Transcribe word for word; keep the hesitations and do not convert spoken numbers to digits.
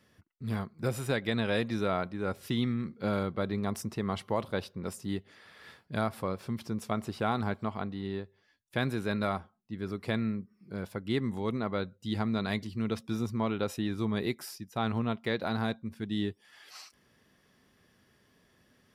Ja, das ist ja generell dieser dieser Theme äh, bei den ganzen Thema Sportrechten, dass die ja vor fünfzehn, zwanzig Jahren halt noch an die Fernsehsender, die wir so kennen, äh, vergeben wurden, aber die haben dann eigentlich nur das Business Model, dass sie Summe X, sie zahlen hundert Geldeinheiten für die